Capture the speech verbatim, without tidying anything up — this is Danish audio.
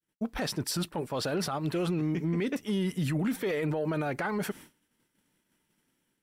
upassende tidspunkt for os alle sammen. Det var sådan midt i, i juleferien, hvor man er i gang med